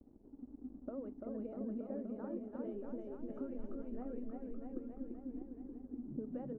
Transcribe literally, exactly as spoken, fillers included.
Oh, it's going to be very nice today. You better